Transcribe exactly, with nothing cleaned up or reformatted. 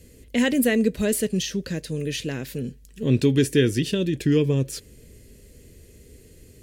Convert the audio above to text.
Er hat in seinem gepolsterten Schuhkarton geschlafen. Und du bist dir sicher, die Tür war zu?